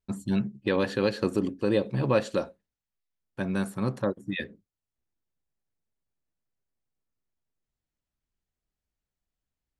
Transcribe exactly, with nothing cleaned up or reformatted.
Sen yavaş yavaş hazırlıkları yapmaya başla. Benden sana tavsiye.